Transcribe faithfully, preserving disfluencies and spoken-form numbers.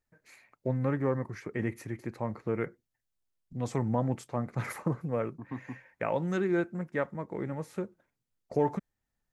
Onları görmek hoştu. Elektrikli tankları. Ondan sonra mamut tanklar falan vardı. Ya onları üretmek, yapmak, oynaması korkunç.